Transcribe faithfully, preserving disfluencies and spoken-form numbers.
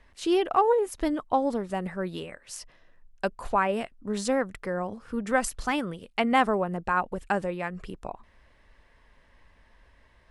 She had always been older than her years, a quiet, reserved girl who dressed plainly and never went about with other young people.